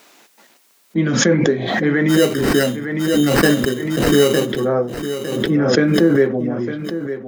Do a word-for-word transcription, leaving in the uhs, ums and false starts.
Inocente, he venido a prisión, he venido inocente, he sido torturado, inocente debo morir.